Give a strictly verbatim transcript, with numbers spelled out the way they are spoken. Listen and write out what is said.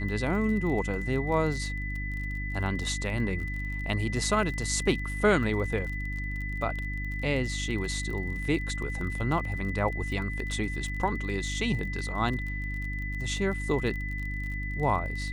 and his own daughter there was an understanding, and he decided to speak firmly with her. But as she was still vexed with him for not having dealt with young Fitzooth as promptly as she had designed, the sheriff thought it wise